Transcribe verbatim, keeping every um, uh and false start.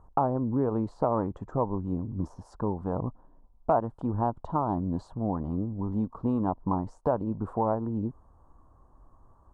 I am really sorry to trouble you, Missus Scoville, but if you have time this morning, will you clean up my study before I leave?